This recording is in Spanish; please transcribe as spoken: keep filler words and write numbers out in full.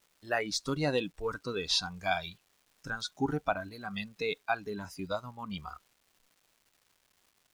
La historia del puerto de Shanghái transcurre paralelamente al de la ciudad homónima.